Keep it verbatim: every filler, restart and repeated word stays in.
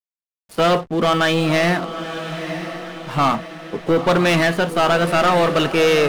सब पुराना ही है। हाँ कोपर में है सर सारा का सारा, और बल्कि